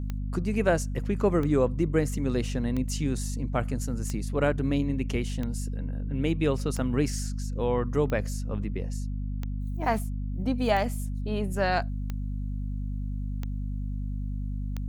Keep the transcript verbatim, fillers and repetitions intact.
Could you give us a quick overview of deep brain stimulation and its use in Parkinson's disease? What are the main indications and, and maybe also some risks or drawbacks of D B S? Yes, D B S is a